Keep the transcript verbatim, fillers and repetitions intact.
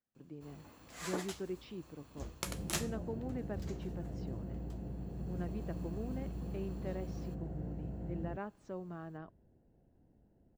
ordine, di aiuto reciproco, di una comune partecipazione, una vita comune e interessi comuni della razza umana